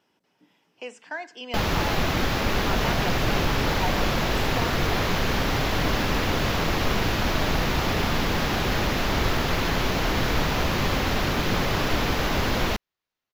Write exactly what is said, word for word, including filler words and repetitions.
His current email file on that